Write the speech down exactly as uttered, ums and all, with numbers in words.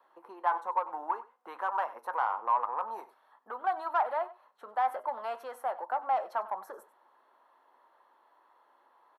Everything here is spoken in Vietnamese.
Nhưng khi đang cho con bú ấy, thì các mẹ chắc là lo lắng lắm nhỉ? Đúng là như vậy đấy. Chúng ta sẽ cùng nghe chia sẻ của các mẹ trong phóng sự.